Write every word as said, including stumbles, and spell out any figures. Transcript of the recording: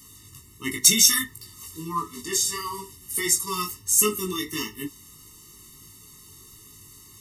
like a t-shirt or a dish towel, face cloth, something like that. And